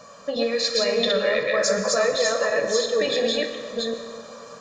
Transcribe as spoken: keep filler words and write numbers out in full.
Years later, it was close that it would be